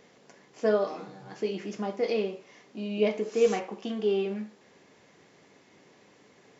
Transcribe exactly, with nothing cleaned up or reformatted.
So so if it's my turn eh you have to play my cooking game